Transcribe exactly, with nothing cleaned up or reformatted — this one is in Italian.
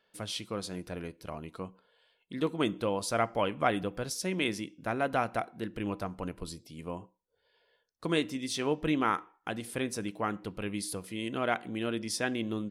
fascicolo sanitario elettronico. Il documento sarà poi valido per sei mesi dalla data del primo tampone positivo. Come ti dicevo prima, a differenza di quanto previsto finora, i minori di sei anni non